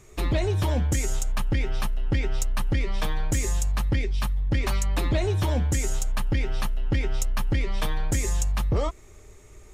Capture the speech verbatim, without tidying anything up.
Pennies on bitch, bitch, bitch, bitch, bitch, bitch, bitch. Pennies on bitch, bitch, bitch, bitch, bitch. Huh?